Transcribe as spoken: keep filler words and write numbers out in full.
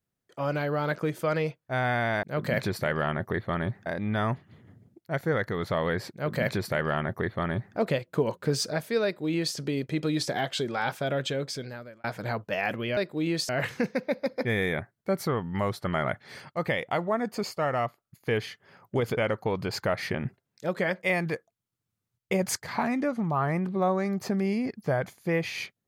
unironically funny? Uh, okay. Just ironically funny. Uh, no. I feel like it was always okay. just ironically funny. Okay, cool. Because I feel like we used to be, people used to actually laugh at our jokes, and now they laugh at how bad we are. Like we used to. yeah, yeah, yeah. That's uh, most of my life. Okay, I wanted to start off, Fish, with ethical discussion. Okay. And it's kind of mind-blowing to me that Fish